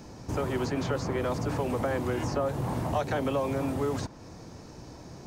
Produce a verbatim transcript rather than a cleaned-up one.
Thought he was interesting enough to form a band with, so I came along and we all